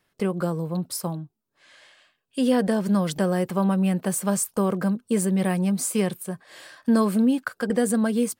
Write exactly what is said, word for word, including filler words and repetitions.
трехголовым псом. Я давно ждала этого момента с восторгом и замиранием сердца, но в миг, когда за моей